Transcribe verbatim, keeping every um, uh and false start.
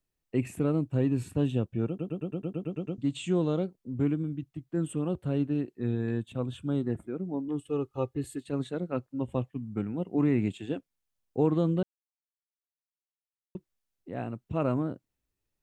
Ekstradan Tay'da staj yapıyorum. Geçici olarak bölümün bittikten sonra Tay'da e, çalışmayı hedefliyorum. Ondan sonra K P S S çalışarak aklımda farklı bir bölüm var. Oraya geçeceğim. Oradan da yani paramı